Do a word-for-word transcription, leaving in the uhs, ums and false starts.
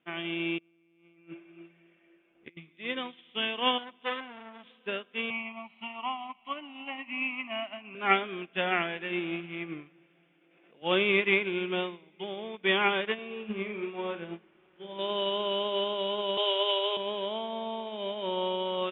أجمعين اهدنا الصراط المستقيم صراط الذين أنعمت عليهم غير المغضوب عليهم ولا الضالين